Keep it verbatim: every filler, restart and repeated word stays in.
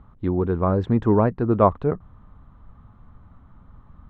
You would advise me to write to the doctor?